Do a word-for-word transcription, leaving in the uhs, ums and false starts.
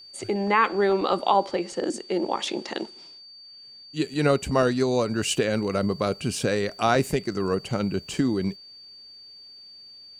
in that room of all places in Washington. You, you know, Tamara, you'll understand what I'm about to say. I think of the rotunda, too, and